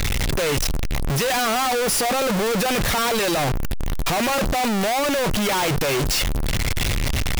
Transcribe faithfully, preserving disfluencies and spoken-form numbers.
जे अहाँ ओ सरल भोजन खा लेलहुँ, हमर तऽ मोन ओकियाइत अछि।